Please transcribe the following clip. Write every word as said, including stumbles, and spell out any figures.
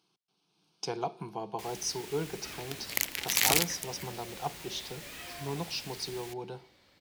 Der Lappen war bereits so ölgetränkt, dass alles, was man damit abwischte, nur noch schmutziger wurde.